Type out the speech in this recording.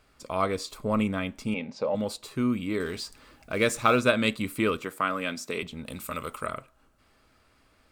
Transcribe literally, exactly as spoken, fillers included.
It's August twenty nineteen, so almost two years. I guess, how does that make you feel that you're finally on stage in, in front of a crowd?